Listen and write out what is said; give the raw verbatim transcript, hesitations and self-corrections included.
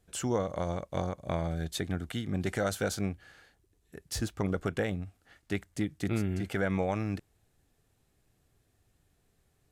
tur og, og, og teknologi, men det kan også være sådan tidspunkter på dagen. Det, det, det, mm. det kan være morgenen.